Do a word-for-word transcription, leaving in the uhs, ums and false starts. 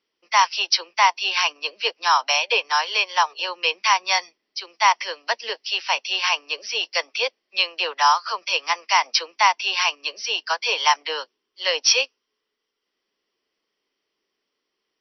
Ta khi chúng ta thi hành những việc nhỏ bé để nói lên lòng yêu mến tha nhân, chúng ta thường bất lực khi phải thi hành những gì cần thiết, nhưng điều đó không thể ngăn cản chúng ta thi hành những gì có thể làm được. Lời trích